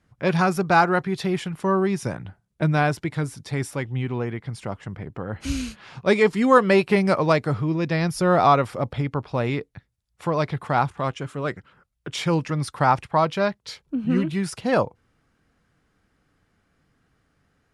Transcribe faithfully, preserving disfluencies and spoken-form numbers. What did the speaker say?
It has a bad reputation for a reason. And that is because it tastes like mutilated construction paper. Like if you were making like a hula dancer out of a paper plate for like a craft project, for like a children's craft project, mm-hmm. you'd use kale.